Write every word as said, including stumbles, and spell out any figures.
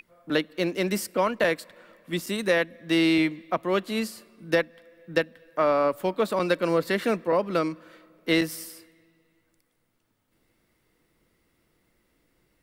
like in, in this context, we see that the approaches that, that uh, focus on the conversational problem is